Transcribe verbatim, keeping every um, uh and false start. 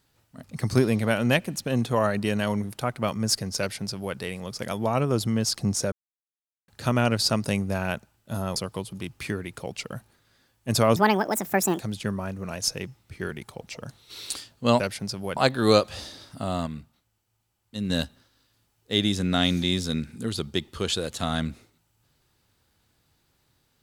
Right. Completely incompatible. And that gets into our idea now when we've talked about misconceptions of what dating looks like. A lot of those misconceptions come out of something that uh, circles would be purity culture. And so I was wondering, what, what's the first thing that comes to your mind when I say purity culture? Well, Conceptions of what I grew up um, in the eighties and nineties, and there was a big push at that time